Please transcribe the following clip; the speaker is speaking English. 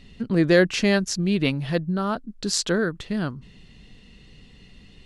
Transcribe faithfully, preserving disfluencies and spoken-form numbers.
Their chance meeting had not disturbed him.